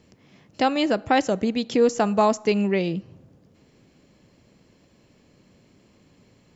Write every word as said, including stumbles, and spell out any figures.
tell me the price of B B Q Sambal Sting Ray